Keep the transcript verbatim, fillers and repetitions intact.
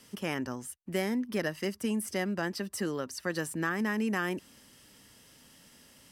candles. Then get a fifteen stem bunch of tulips for just nine ninety-nine.